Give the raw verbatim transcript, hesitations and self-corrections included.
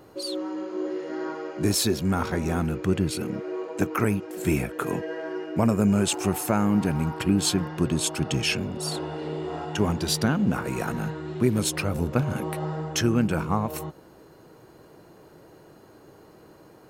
This is Mahayana Buddhism, the Great Vehicle, one of the most profound and inclusive Buddhist traditions. To understand Mahayana, we must travel back two and a half